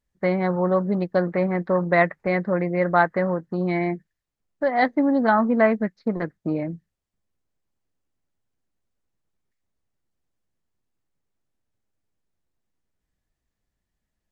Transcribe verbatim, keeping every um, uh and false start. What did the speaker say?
हैं वो लोग भी निकलते हैं तो बैठते हैं, थोड़ी देर बातें होती हैं। तो ऐसे मुझे गांव की लाइफ अच्छी लगती है।